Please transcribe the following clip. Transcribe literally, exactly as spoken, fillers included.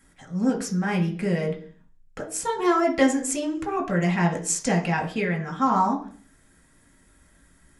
It looks mighty good, but somehow it doesn't seem proper to have it stuck out here in the hall.